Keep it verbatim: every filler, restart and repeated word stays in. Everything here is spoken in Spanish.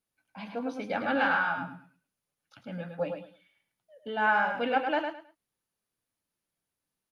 Ay, ¿cómo se llama la? Se me fue. La, pues la plata